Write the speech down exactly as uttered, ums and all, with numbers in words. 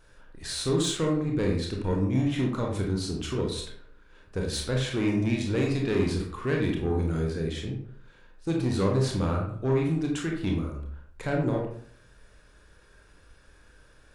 is so strongly based upon mutual confidence and trust that especially in these later days of credit organization, the dishonest man or even the tricky man cannot